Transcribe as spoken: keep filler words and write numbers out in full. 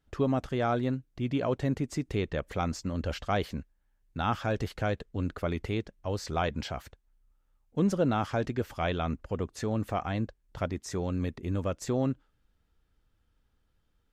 Naturmaterialien, die die Authentizität der Pflanzen unterstreichen, Nachhaltigkeit und Qualität aus Leidenschaft. Unsere nachhaltige Freilandproduktion vereint Tradition mit Innovation